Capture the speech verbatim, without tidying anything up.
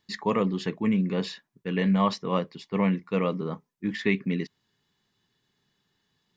Andis korralduse kuningas veel enne aastavahetust troonilt kõrvaldada, ükskõik millisel.